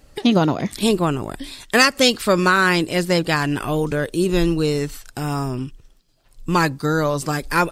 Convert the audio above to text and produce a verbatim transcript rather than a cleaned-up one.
He ain't going nowhere. He ain't going nowhere. And I think for mine, as they've gotten older, even with um, my girls, like I,